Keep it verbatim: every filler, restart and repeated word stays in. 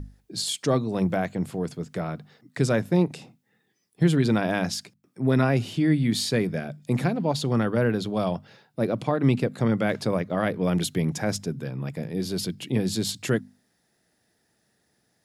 struggling back and forth with God. Because I think, here's the reason I ask. When I hear you say that, and kind of also when I read it as well, like a part of me kept coming back to like, all right, well, I'm just being tested then. Like, is this a, you know, is this a trick?